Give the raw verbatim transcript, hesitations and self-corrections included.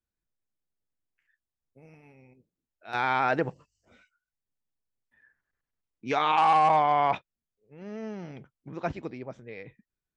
うーん。ああ、でも、いやー、うーん、難しいこと言いますね。